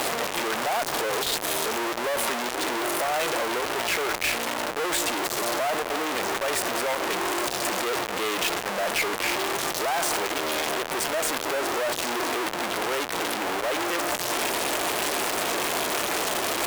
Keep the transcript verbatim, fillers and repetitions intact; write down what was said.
If you're not close, then we would love for you to find a local church close to you, Bible-believing, Christ-exalting, to get engaged in that church. Lastly, if this message does bless you, it would be great if you liked it,